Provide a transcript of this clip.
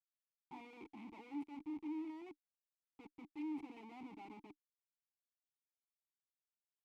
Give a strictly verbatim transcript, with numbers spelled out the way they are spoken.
I, the only thing in here, the, the things that I love about it,